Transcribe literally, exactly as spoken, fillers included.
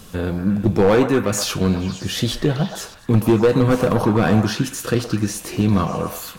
ähm, Gebäude, was schon Geschichte hat. Und wir werden heute auch über ein geschichtsträchtiges Thema auf